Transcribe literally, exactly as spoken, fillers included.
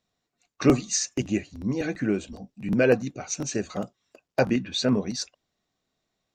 Clovis est guéri miraculeusement d'une maladie par saint Séverin, abbé de Saint-Maurice.